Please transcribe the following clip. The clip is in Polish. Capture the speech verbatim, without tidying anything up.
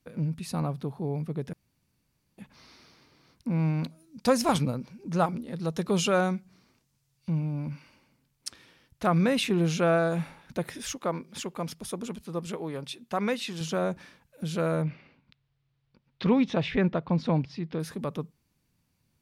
pisana w duchu wegetariańskim. To jest ważne dla mnie, dlatego że ta myśl, że tak szukam, szukam sposobu, żeby to dobrze ująć. Ta myśl, że, że Trójca Święta Konsumpcji, to jest chyba to